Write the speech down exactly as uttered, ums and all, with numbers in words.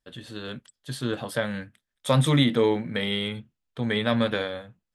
就是就是好像专注力都没都没那么的